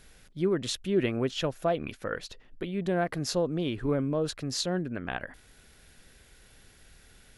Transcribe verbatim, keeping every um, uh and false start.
You are disputing which shall fight me first, but you do not consult me who am most concerned in the matter.